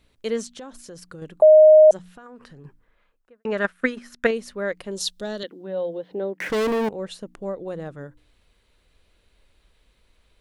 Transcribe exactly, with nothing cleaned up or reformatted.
It is just as good as a fountain, giving it a free space where it can spread at will with no training or support whatever.